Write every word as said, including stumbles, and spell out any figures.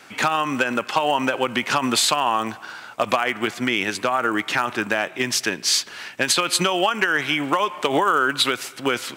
become then the poem that would become the song, Abide With Me. His daughter recounted that instance. And so it's no wonder he wrote the words with, with